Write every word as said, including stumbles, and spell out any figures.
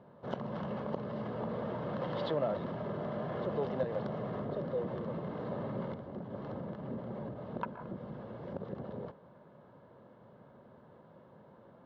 貴重なアジ。ちょっと大きくなりました。ちょっと大きくなります。